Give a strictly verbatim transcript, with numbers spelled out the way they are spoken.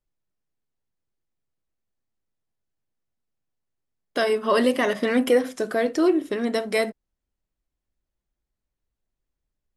طيب هقولك على فيلم كده افتكرته. الفيلم ده بجد